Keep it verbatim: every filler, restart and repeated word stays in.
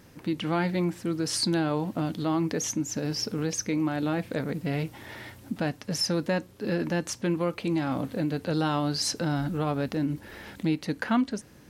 be driving through the snow uh, long distances, risking my life every day. But uh, so that uh, that's been working out, and it allows uh, Robert and me to come to